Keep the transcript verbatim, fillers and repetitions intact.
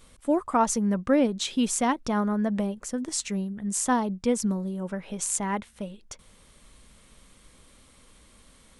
Before crossing the bridge, he sat down on the banks of the stream and sighed dismally over his sad fate.